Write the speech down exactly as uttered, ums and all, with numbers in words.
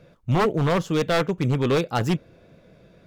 মোৰ ঊণৰ ছুৱেটাৰটো পিন্ধিবলৈ আজি